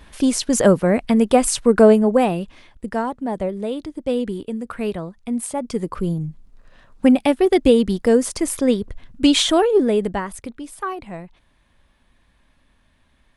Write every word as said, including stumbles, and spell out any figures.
feast was over and the guests were going away, the godmother laid the baby in the cradle and said to the queen, "Whenever the baby goes to sleep, be sure you lay the basket beside her.